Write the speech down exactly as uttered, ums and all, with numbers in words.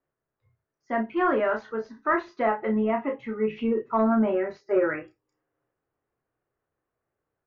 Zampelios was the first step in the effort to refute Ptolemaios' theory.